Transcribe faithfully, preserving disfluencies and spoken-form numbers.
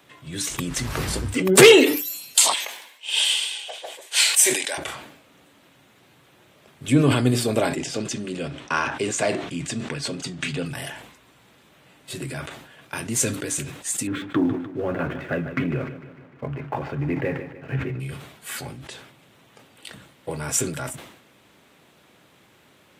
You see it for something big. See the gap. Do you know how many six hundred eighty something million are inside eighteen point something billion naira? See the gap. And this same person still stole one hundred fifty-five billion from the Consolidated Revenue Fund. On assume that